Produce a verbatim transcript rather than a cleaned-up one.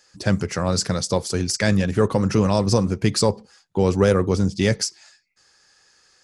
temperature and all this kind of stuff. So he'll scan you. And if you're coming through and all of a sudden if it picks up, goes red or goes into the X,